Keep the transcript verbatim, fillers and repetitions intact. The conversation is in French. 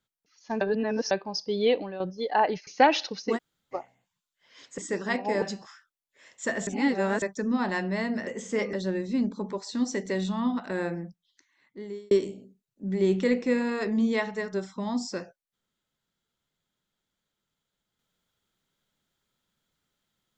cinq vacances payées, on leur dit ah il faut ça, je trouve c'est ouais. quoi. C'est c'est vrai que du coup, ça, ça revient exactement à la même. C'est, j'avais vu une proportion, c'était genre euh, les, les quelques milliardaires de France.